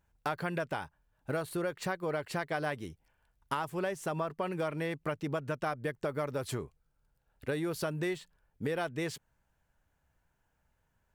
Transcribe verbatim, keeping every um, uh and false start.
अखण्डता र सुरक्षाको रक्षाका लागि आफूलाई समर्पण गर्ने प्रतिबद्धता व्यक्त गर्दछु र यो सन्देश मेरा देश